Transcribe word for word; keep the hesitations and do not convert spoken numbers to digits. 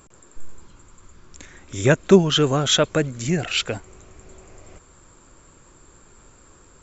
я тоже ваша поддержка